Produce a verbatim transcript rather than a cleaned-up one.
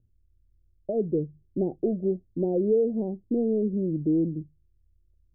ede na ụgụ ma rie ha n'enweghị ụda olu.